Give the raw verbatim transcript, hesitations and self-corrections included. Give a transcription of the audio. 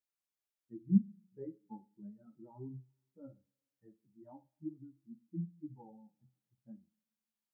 A youth baseball player, Raul Third, as the outfielder, retrieves the ball at the fence.